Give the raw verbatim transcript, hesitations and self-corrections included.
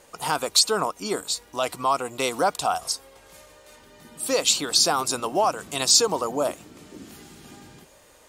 have external ears, like modern-day reptiles. Fish hear sounds in the water in a similar way.